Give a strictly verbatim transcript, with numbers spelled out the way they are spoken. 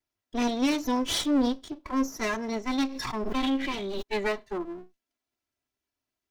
Les liaisons chimiques concernent les électrons périphériques des atomes.